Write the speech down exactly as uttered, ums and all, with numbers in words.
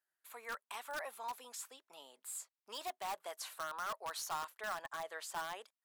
For your ever-evolving sleep needs. Need a bed that's firmer or softer on either side?